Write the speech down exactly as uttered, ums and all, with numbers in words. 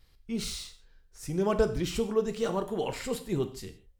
ইস, সিনেমাটার দৃশ্যগুলো দেখে আমার খুব অস্বস্তি হচ্ছে।